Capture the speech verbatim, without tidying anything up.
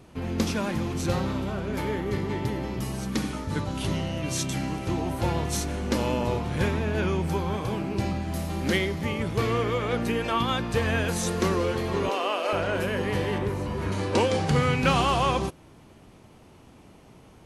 Child's eyes, the keys to the vaults of heaven may be heard in our desperate cries. Open up.